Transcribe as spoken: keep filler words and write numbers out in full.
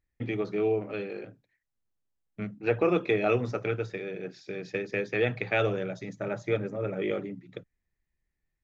olímpicos que hubo. Eh, recuerdo que algunos atletas se, se, se, se, se habían quejado de las instalaciones, ¿no? De la vía olímpica.